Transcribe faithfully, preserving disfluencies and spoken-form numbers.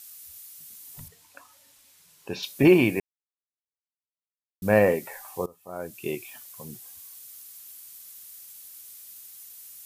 The speed is meg for the five gig from